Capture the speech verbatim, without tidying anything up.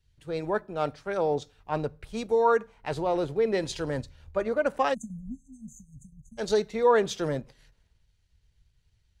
between working on trills on the keyboard as well as wind instruments. But you're going to find translate to your instrument.